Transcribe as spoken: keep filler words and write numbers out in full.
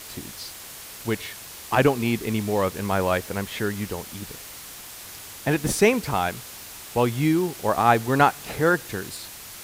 attitudes, which I don't need any more of in my life, and I'm sure you don't either. And at the same time, while you or I, we're not characters